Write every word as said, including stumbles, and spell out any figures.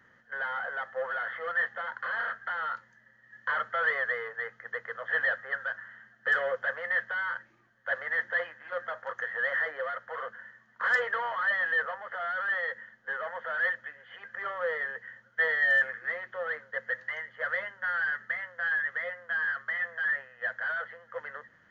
la, la población está harta, harta de, de, de, de que no se le atienda, pero también está, también está idiota porque se deja llevar por, ay no, ay, les vamos a dar, les vamos a dar el principio del, del grito de independencia, vengan, vengan, vengan, vengan, y a cada cinco minutos